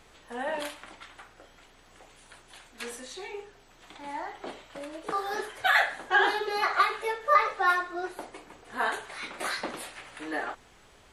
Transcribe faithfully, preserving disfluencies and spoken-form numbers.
Hello. This is she. Hello. Huh? No.